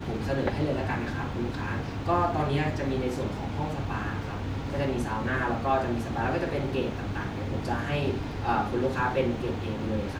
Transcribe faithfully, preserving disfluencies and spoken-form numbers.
ผมเสนอให้เลยละกันนะครับคุณลูกค้าก็ตอนนี้จะมีในส่วนของห้องสปาครับก็จะมีซาวน่าแล้วก็จะมีสปาแล้วก็จะเป็นเกรดต่างๆเดี๋ยวผมจะให้คุณลูกค้าเป็นเกรดเองเลยครับ